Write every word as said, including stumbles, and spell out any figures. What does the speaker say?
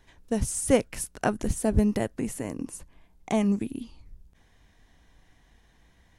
The sixth of the seven deadly sins, envy.